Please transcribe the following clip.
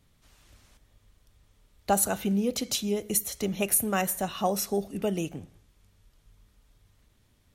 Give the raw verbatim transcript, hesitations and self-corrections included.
Das raffinierte Tier ist dem Hexenmeister haushoch überlegen.